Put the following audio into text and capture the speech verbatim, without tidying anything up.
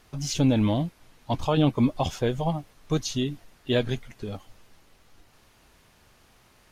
traditionnellement en travaillant comme orfèvre, potier et agriculteur.